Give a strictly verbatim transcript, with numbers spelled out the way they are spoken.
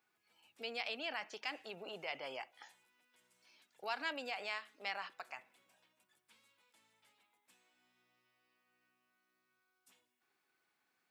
Minyak ini racikan Ibu Ida Dayak. Warna minyaknya merah pekat.